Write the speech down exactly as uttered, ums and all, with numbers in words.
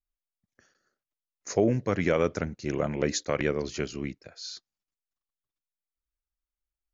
Fou un període tranquil en la història dels jesuïtes.